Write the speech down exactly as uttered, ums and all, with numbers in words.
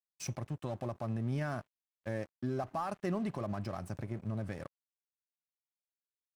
soprattutto dopo la pandemia, eh, la parte, non dico la maggioranza perché non è vero,